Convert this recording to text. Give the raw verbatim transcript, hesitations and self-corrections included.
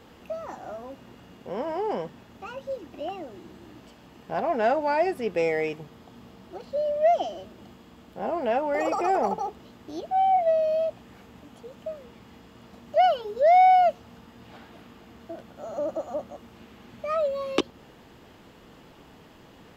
Go. Mm-hmm. But he's buried. I don't know. Why is he buried? What's he red? I don't know. Where'd he go? He's red. Where'd he go? There he is. Oh, oh, oh, oh. Bye, bye.